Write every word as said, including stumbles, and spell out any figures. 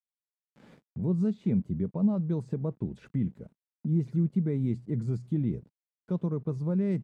Вот зачем тебе понадобился батут, шпилька, если у тебя есть экзоскелет, который позволяет